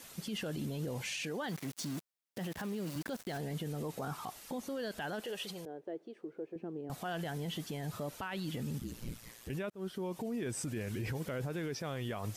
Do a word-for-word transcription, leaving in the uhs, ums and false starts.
鸡舍里面有十万只鸡，但是他们用一个饲养员就能够管好。公司为了达到这个事情呢，在基础设施上面花了两年时间和八亿人民币。人家都说工业 四点零， 我感觉它这个像养